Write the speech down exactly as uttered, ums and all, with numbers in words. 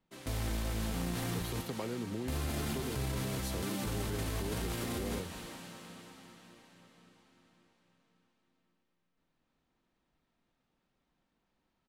Nós estamos trabalhando muito com toda a saúde do governo todo agora.